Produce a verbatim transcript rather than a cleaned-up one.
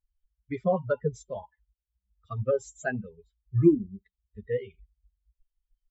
Before Birkenstock, Converse sandals ruled the day.